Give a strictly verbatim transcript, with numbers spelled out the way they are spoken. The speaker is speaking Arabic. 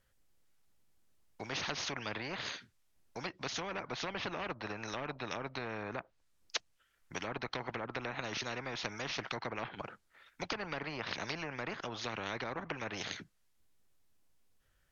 ومش حاسه المريخ. وم... بس هو لا، بس هو مش الارض، لان الارض الارض لا. بالارض، كوكب الارض اللي احنا عايشين عليه ما يسماش الكوكب الاحمر. ممكن المريخ، اميل للمريخ او الزهره، هاجي اروح بالمريخ.